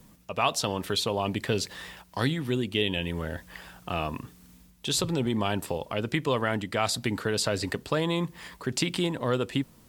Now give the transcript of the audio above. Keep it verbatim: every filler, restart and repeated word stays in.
about someone for so long, because are you really getting anywhere? Um, just something to be mindful. Are the people around you gossiping, criticizing, complaining, critiquing, or are the people